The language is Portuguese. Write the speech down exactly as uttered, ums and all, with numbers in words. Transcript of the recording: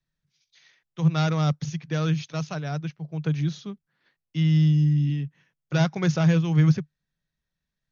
tornaram a psique delas estraçalhadas por conta disso. E pra começar a resolver, você